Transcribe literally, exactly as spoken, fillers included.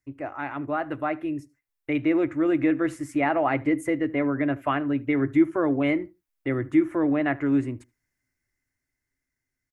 think, uh, I, I'm glad the Vikings, they, they looked really good versus Seattle. I did say that they were going to finally, they were due for a win. They were due for a win after losing